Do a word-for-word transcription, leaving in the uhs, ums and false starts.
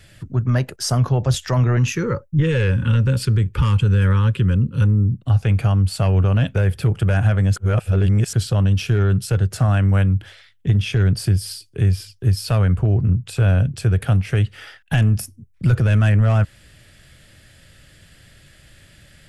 would make Suncorp a stronger insurer. Yeah, uh, that's a big part of their argument, and I think I'm sold on it. They've talked about having a focus on insurance at a time when insurance is is is so important uh, to the country. And look at their main rival.